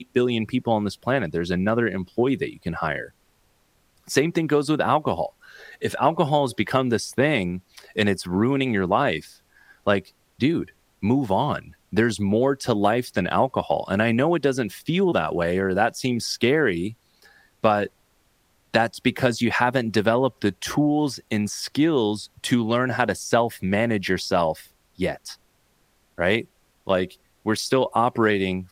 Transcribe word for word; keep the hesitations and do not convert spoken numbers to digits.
billion people on this planet. There's another employee that you can hire. Same thing goes with alcohol. If alcohol has become this thing and it's ruining your life, like, dude, move on. There's more to life than alcohol. And I know it doesn't feel that way, or that seems scary, but that's because you haven't developed the tools and skills to learn how to self-manage yourself yet, right? Like, we're still operating